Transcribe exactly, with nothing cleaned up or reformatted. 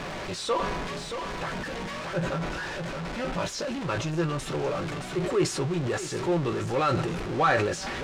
che so, che so, e passa all'immagine del nostro volante. E questo quindi a secondo del volante wireless